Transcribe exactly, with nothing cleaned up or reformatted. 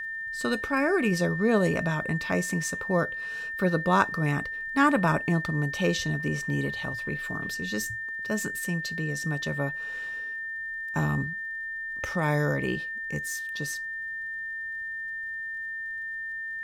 So the priorities are really about enticing support for the block grant, not about implementation of these needed health reforms. There just doesn't seem to be as much of a um, priority. It's just